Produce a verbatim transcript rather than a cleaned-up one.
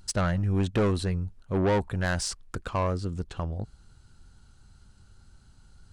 Stein, who was dozing, awoke and asked the cause of the tumult.